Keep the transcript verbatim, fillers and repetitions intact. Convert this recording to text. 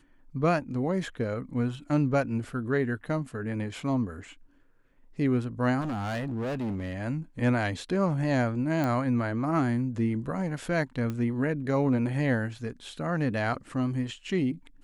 But the waistcoat was unbuttoned for greater comfort in his slumbers. He was a brown-eyed, ruddy man, and I still have now in my mind the bright effect of the red golden hairs that started out from his cheek